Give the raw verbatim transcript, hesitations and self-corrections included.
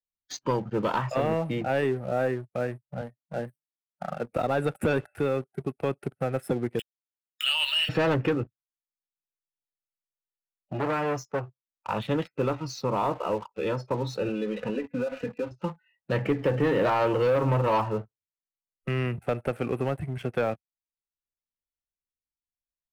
ستوب تبقى احسن اه بكتير. ايوه ايوه ايوه ايوه ايوه انت انا عايزك ت- ت- ت- تقعد تقنع نفسك بكده. فعلا كده. ليه بقى يا اسطى؟ عشان اختلاف السرعات، او اخت- يا اسطى بص، اللي بيخليك تدرفت يا اسطى انك انت تنقل على الغيار مره واحده. امم فانت في الاوتوماتيك مش هتعرف.